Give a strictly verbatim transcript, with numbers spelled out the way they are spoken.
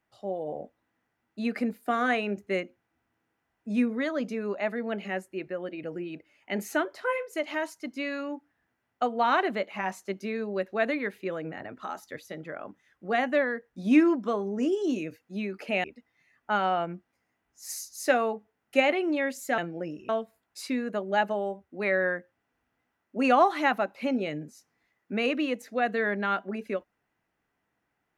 poll, you can find that you really do, everyone has the ability to lead. And sometimes it has to do, a lot of it has to do with whether you're feeling that imposter syndrome, whether you believe you can. Um, so getting yourself lead to the level where we all have opinions. Maybe it's whether or not we feel